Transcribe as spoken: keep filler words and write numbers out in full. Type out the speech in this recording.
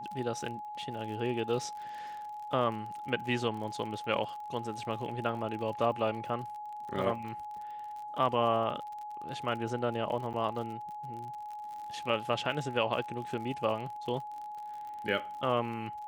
wie das in China geregelt ist. Ähm, mit Visum und so müssen wir auch grundsätzlich mal gucken, wie lange man überhaupt da bleiben kann. Ja. Ähm, aber ich meine, wir sind dann ja auch nochmal an einen, ich, wahrscheinlich sind wir auch alt genug für einen Mietwagen, so. Ja. Ähm,